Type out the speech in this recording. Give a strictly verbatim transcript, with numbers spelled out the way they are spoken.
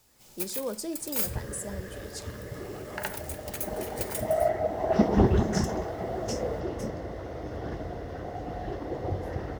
也是我最近的反思和觉察。